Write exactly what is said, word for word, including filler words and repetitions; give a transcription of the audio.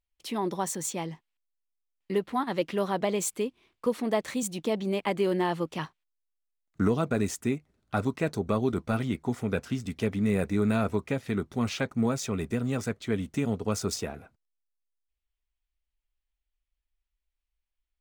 Tu en droit social. Le point avec Laura Ballesté, cofondatrice du cabinet Adeona Avocats. Laura Ballesté, avocate au barreau de Paris et cofondatrice du cabinet Adeona Avocats, fait le point chaque mois sur les dernières actualités en droit social.